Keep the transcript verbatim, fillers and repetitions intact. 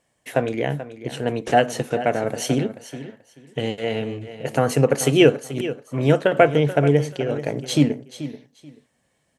familia, de hecho la mitad se fue para Brasil, eh, estaban siendo perseguidos. Y mi otra parte de mi familia se quedó acá en Chile.